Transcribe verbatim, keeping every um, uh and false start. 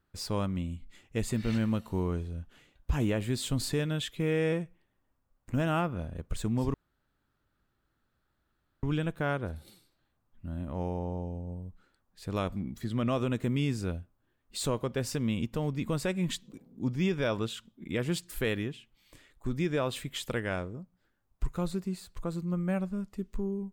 só a mim. É sempre a mesma coisa. Pá, e às vezes são cenas que é... não é nada. É parecer uma borbulha na cara. Não é? Ou... sei lá, fiz uma nódoa na camisa. Isso só acontece a mim. Então o dia, conseguem... o dia delas, e às vezes de férias, que o dia delas fica estragado por causa disso. Por causa de uma merda, tipo...